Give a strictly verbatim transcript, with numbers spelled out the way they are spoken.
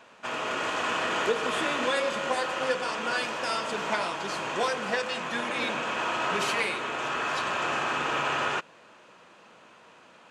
This machine weighs approximately about nine thousand pounds. This is one heavy-duty machine.